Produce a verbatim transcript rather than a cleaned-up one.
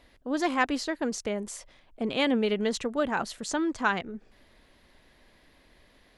It was a happy circumstance, and animated Mister Woodhouse for some time.